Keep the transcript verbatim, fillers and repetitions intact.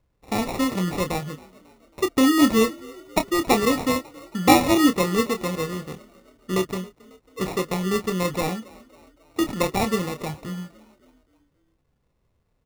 ایسے منظر ہے کہ تم مجھے اپنے کمرے سے باہر نکلنے کو کہہ رہے ہو، لیکن اس سے پہلے کہ میں جاؤں کچھ بتا دینا چاہتی ہوں۔